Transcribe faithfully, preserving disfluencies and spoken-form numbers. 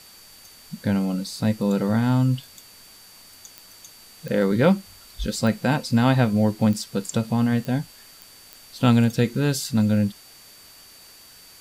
I'm gonna want to cycle it around. There we go. Just like that. So now I have more points to put stuff on right there. So now I'm gonna take this and I'm gonna